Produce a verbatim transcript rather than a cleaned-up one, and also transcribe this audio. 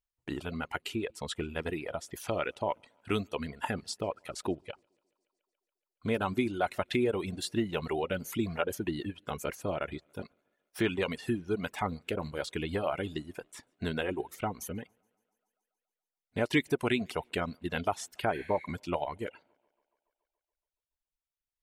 Bilen med paket som skulle levereras till företag runt om i min hemstad Karlskoga. Medan villakvarter och industriområden flimrade förbi utanför förarhytten fyllde jag mitt huvud med tankar om vad jag skulle göra i livet nu när det låg framför mig. När jag tryckte på ringklockan vid en lastkaj bakom ett lager